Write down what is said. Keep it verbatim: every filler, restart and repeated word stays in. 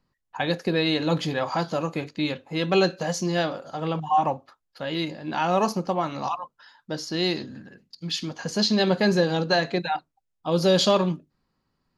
حاجات كده ايه لاكجري او حتى راقيه كتير. هي بلد تحس ان هي اغلبها عرب، فايه على راسنا طبعا العرب، بس ايه مش ما تحسهاش ان هي مكان زي الغردقه كده او زي شرم.